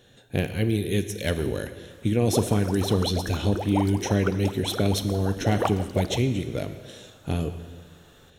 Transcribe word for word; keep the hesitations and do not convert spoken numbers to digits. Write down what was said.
I mean, it's everywhere. You can also find resources to help you try to make your spouse more attractive by changing them. Uh,